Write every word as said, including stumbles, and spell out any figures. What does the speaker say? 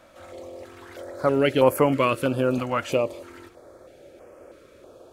have a regular foam bath in here in the workshop.